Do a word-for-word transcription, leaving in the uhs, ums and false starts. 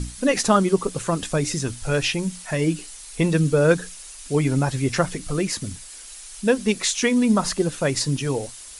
The next time you look at the front faces of Pershing, Haig, Hindenburg, or even that of your traffic policeman, note the extremely muscular face and jaw,